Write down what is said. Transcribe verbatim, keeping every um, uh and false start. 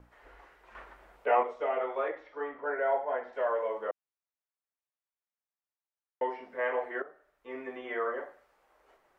Down the side of the leg, screen printed Alpine Star logo. Motion panel here in the knee area.